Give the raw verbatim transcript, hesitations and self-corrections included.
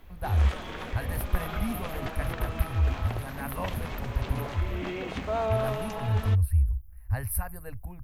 Al desprendido del caritativo, al ganador del competidor, al amigo del conocido, al sabio del culto.